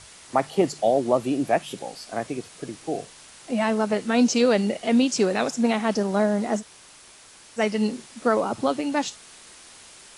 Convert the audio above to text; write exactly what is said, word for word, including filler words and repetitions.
my kids all love eating vegetables, and I think it's pretty cool. Yeah, I love it. Mine too, and, and me too. And that was something I had to learn as I didn't grow up loving vegetables.